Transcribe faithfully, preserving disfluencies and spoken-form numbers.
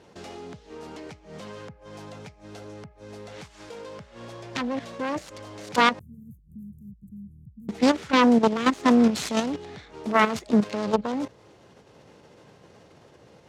Our first stop the view from Vilasan mission was incredible.